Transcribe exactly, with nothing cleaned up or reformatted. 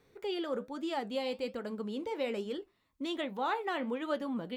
வாழ்க்கையில் ஒரு புதிய அத்தியாயத்தை தொடங்கும் இந்த வேளையில் நீங்கள் வாழ்நாள் முழுவதும் மகிழ்ச்சியாக